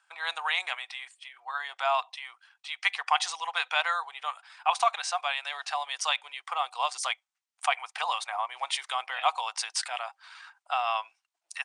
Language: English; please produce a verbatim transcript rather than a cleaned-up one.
when you're in the ring? I mean, do you do you worry about do you do you pick your punches a little bit better when you don't? I was talking to somebody and they were telling me it's like when you put on gloves, it's like fighting with pillows now. I mean, once you've gone bare knuckle, it's it's kind of um, it,